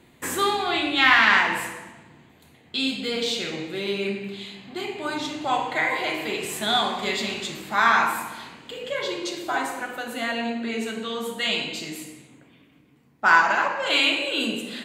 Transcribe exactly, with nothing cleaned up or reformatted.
unhas. E deixa eu ver, depois de qualquer refeição que a gente faz, o que, que a gente faz para fazer a limpeza dos dentes? Parabéns!